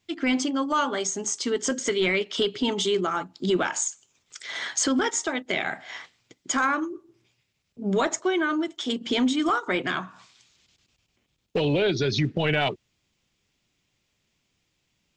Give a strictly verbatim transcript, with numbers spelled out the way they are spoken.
granting a law license to its subsidiary, K P M G Law U S. So let's start there. Tom, what's going on with K P M G Law right now? Well, Liz, as you point out,